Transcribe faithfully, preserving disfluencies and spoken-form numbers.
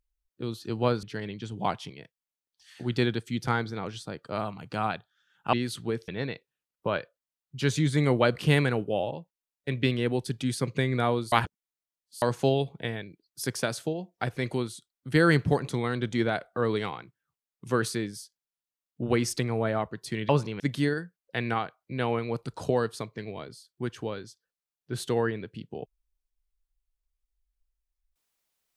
It was it was draining just watching it. We did it a few times and I was just like, oh my God, I was with and in it. But just using a webcam and a wall and being able to do something that was powerful and successful, I think was very important to learn to do that early on versus wasting away opportunity. I wasn't even the gear and not knowing what the core of something was, which was the story and the people.